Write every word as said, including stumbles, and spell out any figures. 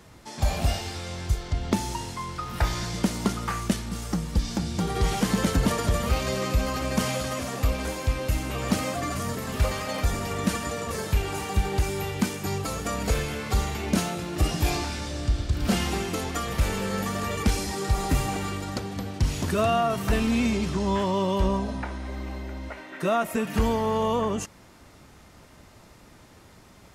Κάθε λίγο, κάθε τόσο